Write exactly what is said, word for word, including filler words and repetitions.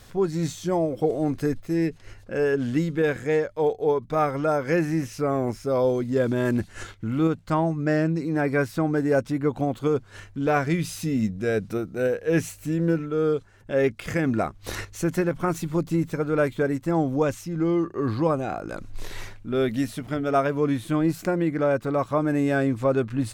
positions ont été euh, libérées au, au, par la résistance au Yémen. L'OTAN mène une agression médiatique contre la Russie, de, de, de, estime le euh, Kremlin. C'était les principaux titres de l'actualité. En voici le journal. Le guide suprême de la révolution islamique, l'Ayatollah Khamenei, a une fois de plus